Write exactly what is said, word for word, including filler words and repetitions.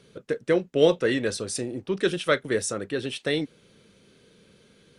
Tem, tem um ponto aí, né? Assim, em tudo que a gente vai conversando aqui, a gente tem